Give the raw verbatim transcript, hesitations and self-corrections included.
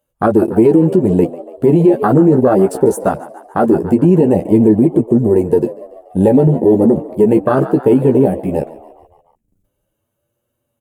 அது வேறொன்றும் இல்லை, பெரிய அணுநிர்வா எக்ஸ்பிரஸ் தான். அது திடீரென எங்கள் வீட்டுக்குள் நுழைந்தது. லெமனும் ஓமனும் என்னை பார்த்து கைகளை ஆட்டினர்.